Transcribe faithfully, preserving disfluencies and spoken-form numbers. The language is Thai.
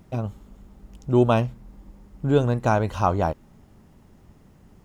ยังรู้ไหมเรื่องนั้นกลายเป็นข่าวใหญ่